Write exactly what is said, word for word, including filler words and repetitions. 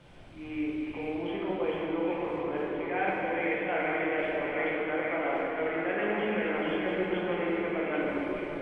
Y como músico, pues un loco por poder musicar, pero ya está, que ya está, para brindarle música, la música es un instrumento para